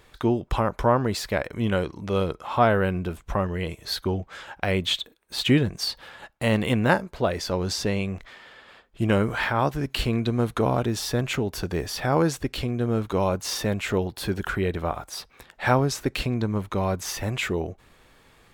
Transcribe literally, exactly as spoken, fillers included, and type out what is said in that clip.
school, primary scale, you know, the higher end of primary school aged students. And in that place, I was seeing, you know, how the kingdom of God is central to this. How is the kingdom of God central to the creative arts? How is the kingdom of God central